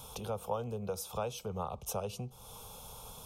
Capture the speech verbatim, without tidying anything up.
ihrer Freundin das Freischwimmerabzeichen.